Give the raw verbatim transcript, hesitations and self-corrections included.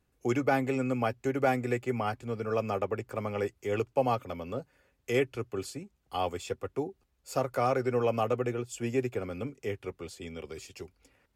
ഒരു ബാങ്കിൽ നിന്ന് മറ്റൊരു ബാങ്കിലേക്ക് മാറ്റുന്നതിനുള്ള നടപടിക്രമങ്ങളെ എളുപ്പമാക്കണമെന്ന് എ ട്രിപ്പിൾ സി ആവശ്യപ്പെട്ടു. സർക്കാർ ഇതിനുള്ള നടപടികൾ സ്വീകരിക്കണമെന്നും എ ട്രിപ്പിൾ സി നിർദ്ദേശിച്ചു.